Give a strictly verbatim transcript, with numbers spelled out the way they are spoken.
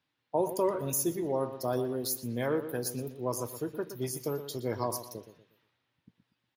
Author and Civil War diarist Mary Chesnut was a frequent visitor to the hospital.